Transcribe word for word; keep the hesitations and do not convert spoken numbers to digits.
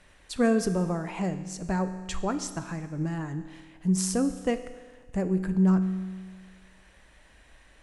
This rose above our heads, about twice the height of a man, and so thick that we could not